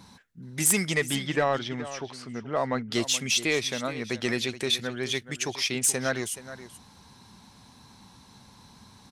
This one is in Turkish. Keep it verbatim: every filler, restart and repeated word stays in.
Bizim yine bilgi dağarcığımız çok sınırlı ama geçmişte yaşanan ya da gelecekte yaşanabilecek birçok şeyin senaryosu